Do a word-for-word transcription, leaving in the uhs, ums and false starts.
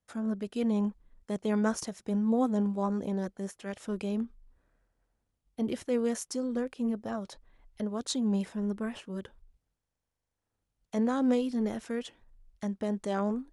from the beginning that there must have been more than one in at this dreadful game. And if they were still lurking about and watching me from the brushwood. And I made an effort and bent down